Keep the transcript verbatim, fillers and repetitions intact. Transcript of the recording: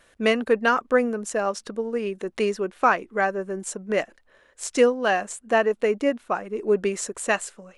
Men could not bring themselves to believe that these would fight rather than submit, still less that if they did fight it would be successfully.